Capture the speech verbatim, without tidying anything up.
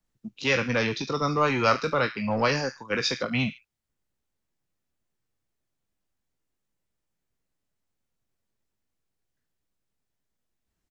tú quieras. Mira, yo estoy tratando de ayudarte para que no vayas a escoger ese camino.